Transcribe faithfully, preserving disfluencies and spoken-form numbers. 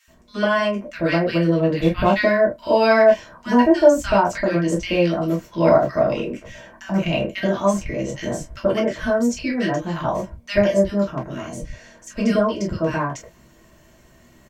mind the right way to load the dishwasher, or what if those thoughts are going to stay on the floor for a week? Okay, in all seriousness, but when it comes to your mental health, there is no compromise. So we don't need to go back